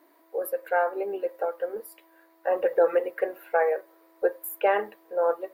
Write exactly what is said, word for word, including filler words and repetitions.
was a traveling lithotomist and a Dominican friar with scant knowledge